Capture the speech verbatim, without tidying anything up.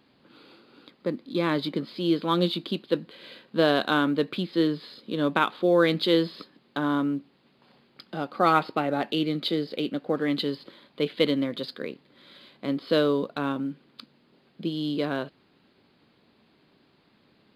But yeah, as you can see, as long as you keep the the um, the pieces, you know, about four inches um, across by about eight inches, eight and a quarter inches, they fit in there just great. And so um, the uh,